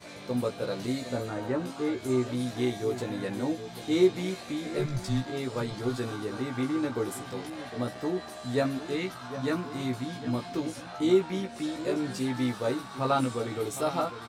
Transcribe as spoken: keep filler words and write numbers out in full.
ತೊಂಬತ್ತರಲ್ಲಿ ತನ್ನ M A A V A ಯೋಜನೆಯನ್ನು A B P M G A Y ಯೋಜನೆಯಲ್ಲಿ ವಿಲೀನಗೊಳಿಸಿತು ಮತ್ತು M A, M A V ಮತ್ತು A B P M J B Y ಫಲಾನುಭವಿಗಳು ಸಹ